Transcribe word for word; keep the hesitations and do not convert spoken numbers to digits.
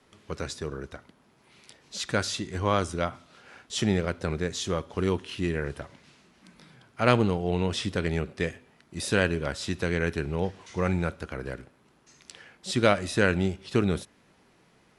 渡しておられた。しかしエホアーズが主に願ったので、主はこれを聞き入れられた。アラムの王の虐げによってイスラエルが虐げられているのをご覧になったからである。主がイスラエルに一人の